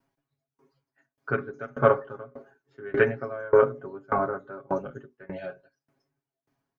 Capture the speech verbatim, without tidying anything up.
Кыргыттар хорохторо, Света Николаева тугу саҥарарда ону үтүктэн иһэллэр